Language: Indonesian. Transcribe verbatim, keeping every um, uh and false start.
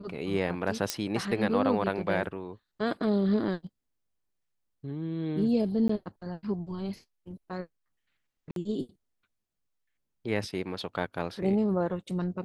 Kayak iya, tapi merasa sinis tahan dengan dulu orang-orang gitu deh. baru. Heeh, heeh. Hmm, Iya bener, apalagi hubungannya sekali. Ya sih, masuk akal sih. Ini baru cuman